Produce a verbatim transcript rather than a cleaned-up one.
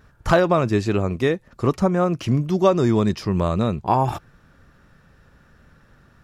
타협안을 제시를 한 게 그렇다면 김두관 의원이 출마하는 아.